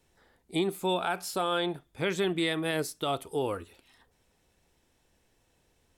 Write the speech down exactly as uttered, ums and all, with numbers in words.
info at persian b m s dot org